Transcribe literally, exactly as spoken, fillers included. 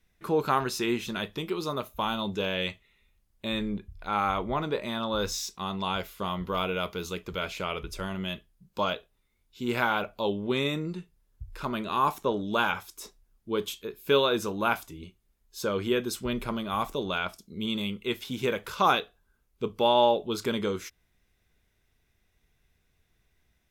Cool conversation. I think it was on the final day. And uh, one of the analysts on Live From brought it up as like the best shot of the tournament. But he had a wind coming off the left, which Phil is a lefty. So he had this wind coming off the left, meaning if he hit a cut, the ball was going to go